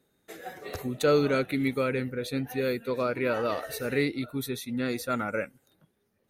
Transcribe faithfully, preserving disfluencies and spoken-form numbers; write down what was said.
Kutsadura kimikoaren presentzia itogarria da, sarri ikusezina izan arren.